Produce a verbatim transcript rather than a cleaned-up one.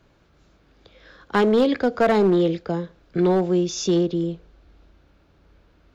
амелька карамелька новые серии